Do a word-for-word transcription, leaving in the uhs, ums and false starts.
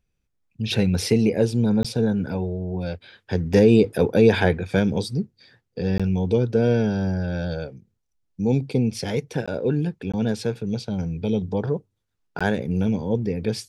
مش هيمثل لي أزمة مثلا، أو هتضايق أو أي حاجة. فاهم قصدي؟ آه، الموضوع ده ممكن ساعتها أقول لك لو أنا أسافر مثلا بلد بره على إن أنا أقضي أجازتي